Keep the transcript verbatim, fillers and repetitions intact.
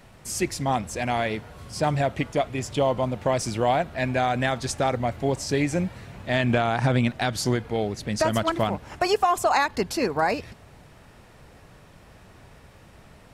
Six months and I somehow picked up this job on The Price is Right, and uh, now I've just started my fourth season and uh, having an absolute ball. It's been That's so much wonderful. fun. But you've also acted too, right?